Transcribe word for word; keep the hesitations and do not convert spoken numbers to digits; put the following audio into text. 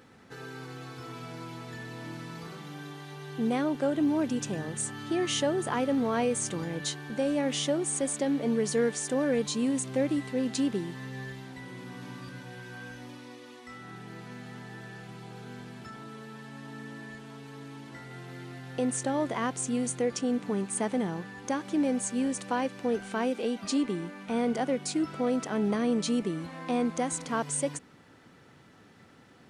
Now go to more details. Here shows item-wise storage. They are shows system and reserve storage used thirty-three gigabytes. Installed apps used thirteen point seven zero, documents used five point five eight gigabytes, and other two point nine gigabytes, and desktop six.